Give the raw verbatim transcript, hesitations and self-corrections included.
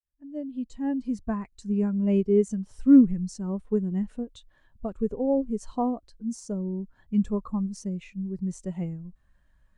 And then he turned his back to the young ladies and threw himself with an effort, but with all his heart and soul, into a conversation with Mister Hale.